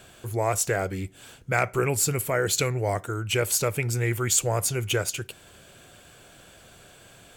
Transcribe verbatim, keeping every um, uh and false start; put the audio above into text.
of Lost Abbey, Matt Brynildson of Firestone Walker, Jeff Stuffings and Avery Swanson of Jester